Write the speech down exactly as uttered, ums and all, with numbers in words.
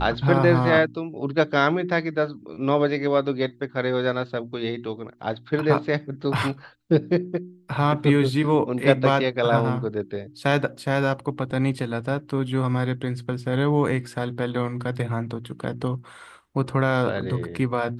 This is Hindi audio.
आज फिर हाँ देर से आए हाँ तुम, उनका काम ही था कि दस नौ बजे के बाद वो गेट पे खड़े हो जाना, सबको यही टोकना, आज फिर देर हाँ से आए तुम। हाँ पीयूष जी, वो उनका एक तकिया बात, हाँ कलाम उनको हाँ, देते हैं। शायद शायद आपको पता नहीं चला था, तो जो हमारे प्रिंसिपल सर है वो एक साल पहले उनका देहांत हो चुका है, तो वो थोड़ा दुख अरे की बात